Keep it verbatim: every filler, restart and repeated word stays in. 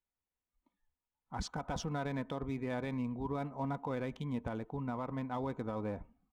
Askatasunaren etorbidearen inguruan honako eraikin eta leku nabarmen hauek daude.